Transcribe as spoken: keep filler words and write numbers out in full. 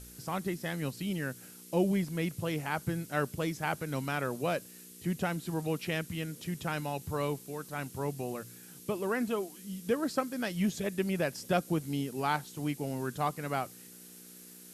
Asante Samuel Senior always made play happen or plays happen no matter what. Two-time Super Bowl champion, two-time All-Pro, four-time Pro Bowler. But Lorenzo, there was something that you said to me that stuck with me last week when we were talking about